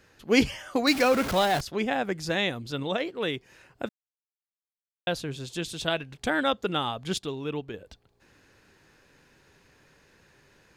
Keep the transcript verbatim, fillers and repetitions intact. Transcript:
We we go to class. We have exams. And lately, I think professors has just decided to turn up the knob just a little bit.